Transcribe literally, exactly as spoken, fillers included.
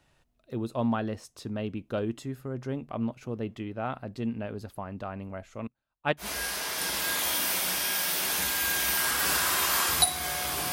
it was on my list to maybe go to for a drink, but I'm not sure they do that. I didn't know it was a fine dining restaurant. I